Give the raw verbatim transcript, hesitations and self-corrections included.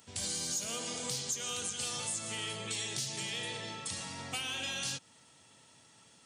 Son muchos los que mienten para